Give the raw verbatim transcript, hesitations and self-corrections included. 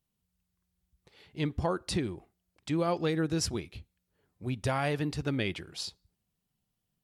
In part two, due out later this week, we dive into the majors.